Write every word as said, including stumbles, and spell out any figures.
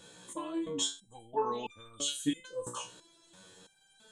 finds the world has feet of clay.